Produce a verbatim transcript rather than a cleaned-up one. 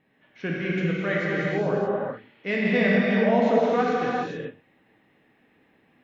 should be to the praise of his glory. In him you also trusted,